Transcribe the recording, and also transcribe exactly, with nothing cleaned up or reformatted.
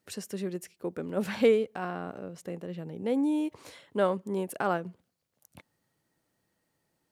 přestože vždycky koupím novej a stejně tady žádnej není. No nic, ale